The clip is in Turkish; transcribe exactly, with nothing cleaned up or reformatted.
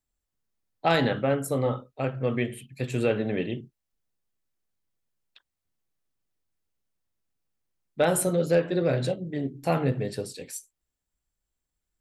Aynen, ben sana aklıma bir tutup birkaç özelliğini vereyim. Ben sana özellikleri vereceğim. Bir tahmin etmeye çalışacaksın.